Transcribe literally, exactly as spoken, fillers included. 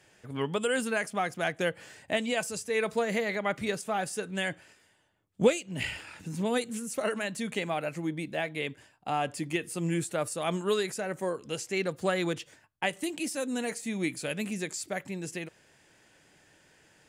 But there is an Xbox back there. And yes, a state of play. Hey, I got my P S five sitting there waiting. I'm waiting since Spider-Man two came out after we beat that game uh, to get some new stuff. So I'm really excited for the state of play, which I think he said in the next few weeks. So I think he's expecting the state of